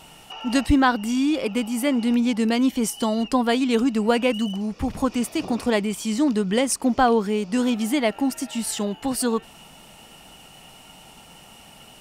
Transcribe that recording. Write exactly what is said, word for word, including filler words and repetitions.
Depuis mardi, des dizaines de milliers de manifestants ont envahi les rues de Ouagadougou pour protester contre la décision de Blaise Compaoré de réviser la Constitution pour se représenter.